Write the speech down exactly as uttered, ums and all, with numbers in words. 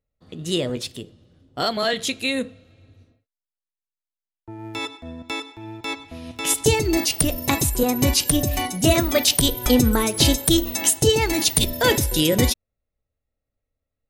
Девочки. А мальчики? К стеночке, от стеночки, девочки и мальчики. К стеночке, от стеночки.